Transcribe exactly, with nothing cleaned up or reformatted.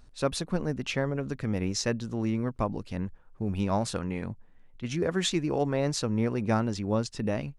Subsequently, the chairman of the committee said to the leading Republican, whom he also knew, "Did you ever see the old man so nearly gone as he was today?"